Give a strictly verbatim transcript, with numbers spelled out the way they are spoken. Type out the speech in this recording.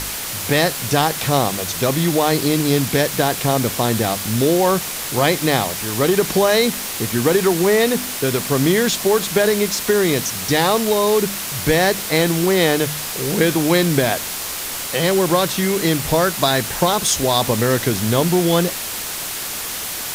bet dot com. That's W Y N N bet dot com to find out more right now. If you're ready to play, if you're ready to win, they're the premier sports betting experience. Download, bet, and win with WynnBET. And we're brought to you in part by PropSwap, America's number one